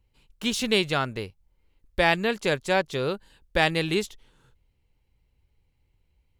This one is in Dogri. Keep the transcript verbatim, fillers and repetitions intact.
किश नेईं जानदे। पैनल चर्चा च पैनलिस्ट